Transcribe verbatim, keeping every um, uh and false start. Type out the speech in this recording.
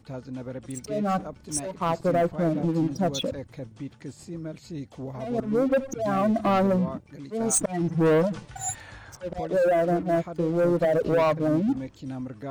ታዝነበረ ቢል ጌትስ አብትና I can't even touch it. ከቢድ ክሲ መልሲ ኩዋሃቡ move it down on the stand here so that way I don't have to worry about it wobbling.